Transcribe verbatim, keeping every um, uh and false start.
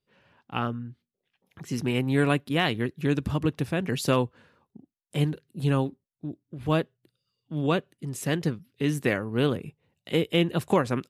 Um, excuse me. And you're like, yeah, you're you're the public defender. So, and you know what what incentive is there really? And, and of course, I'm